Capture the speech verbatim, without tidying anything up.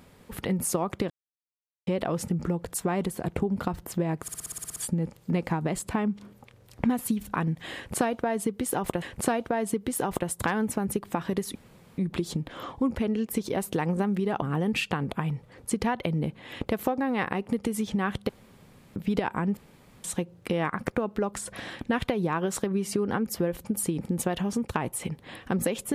entsorgte aus dem Block zwei des Atomkraftwerks Neckar-Westheim massiv an, zeitweise bis auf das, zeitweise bis auf das dreiundzwanzigfache des Üblichen und pendelt sich erst langsam wieder auf normalen Stand ein. Zitat Ende. Der Vorgang ereignete sich nach der Wiederanführung des Reaktorblocks nach der Jahresrevision am zwölften zehnten zweitausenddreizehn. Am sechzehnten